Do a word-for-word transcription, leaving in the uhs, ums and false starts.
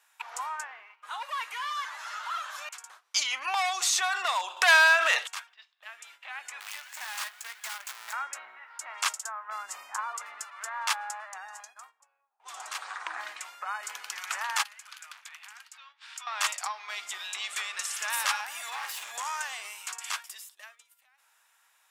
Oh my god! Oh, emotional damage! Just let me pack up your past. I got diamonds and chains. I'm running out with the ride. Ain't nobody can match. Have some fun. I'll make you leave in a snap. Tell me what you want.